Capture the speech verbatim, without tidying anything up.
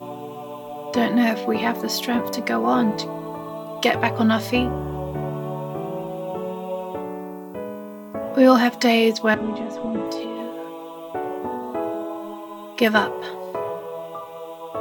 Don't know if we have the strength to go on, to get back on our feet. We all have days when we just want to give up.